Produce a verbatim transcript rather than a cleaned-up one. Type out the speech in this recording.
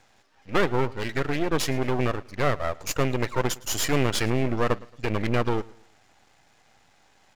Luego, el guerrillero simuló una retirada, buscando mejores posiciones en un lugar denominado